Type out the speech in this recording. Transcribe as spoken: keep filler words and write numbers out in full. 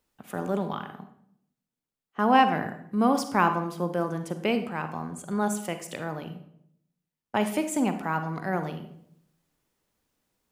for a little while. However, most problems will build into big problems unless fixed early. By fixing a problem early,